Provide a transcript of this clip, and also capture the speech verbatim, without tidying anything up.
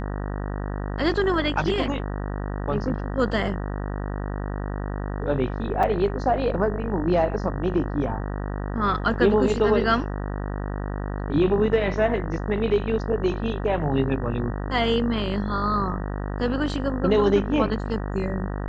अच्छा तूने वो देखी है कौन सी होता है? तो देखी यार, ये तो सारी एवरग्रीन मूवी यार, तो सबने देखी यार। हाँ और कभी खुशी कभी गम, ये मूवी तो ऐसा है जिसने नहीं देखी उसने देखी क्या मूवी फिर बॉलीवुड सही में। हाँ कभी खुशी कभी गम वो देखी बहुत अच्छी लगती है।